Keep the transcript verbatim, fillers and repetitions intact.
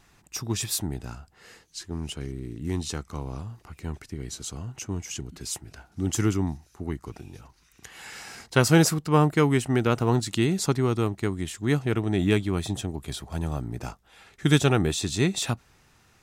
추고 싶습니다. 지금 저희 이은지 작가와 박혜영 피디가 있어서 춤을 추지 못했습니다. 눈치를 좀 보고 있거든요. 자, 서인의 스포츠와 함께하고 계십니다. 다방지기 서디와도 함께하고 계시고요. 여러분의 이야기와 신청곡 계속 환영합니다. 휴대전화 메시지 샵